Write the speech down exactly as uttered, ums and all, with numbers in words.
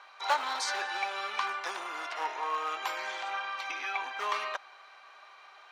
tâm sự từ thuở thiếu đôi.